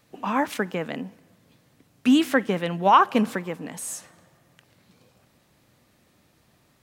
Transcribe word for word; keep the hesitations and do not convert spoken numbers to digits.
are forgiven. Be forgiven. Walk in forgiveness.